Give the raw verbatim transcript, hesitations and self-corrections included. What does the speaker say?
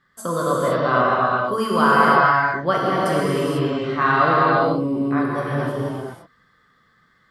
A little bit about who you are, what you're doing, how you are living.